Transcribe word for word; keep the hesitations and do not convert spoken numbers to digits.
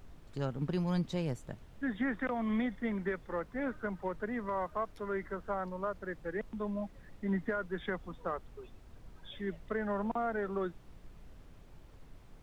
În primul rând, ce este? Deci este un meeting de protest împotriva faptului că s-a anulat referendumul inițiat de șeful statului. Și, prin urmare,